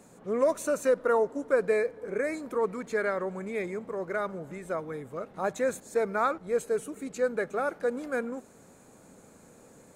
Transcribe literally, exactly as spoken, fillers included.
În loc să se preocupe de reintroducerea României în programul Visa Waiver, acest semnal este suficient de clar că nimeni nu